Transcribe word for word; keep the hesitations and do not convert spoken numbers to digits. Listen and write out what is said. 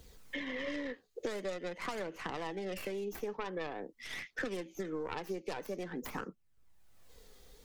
对对对，太有才了，那个声音切换的特别自如，而且表现力很强。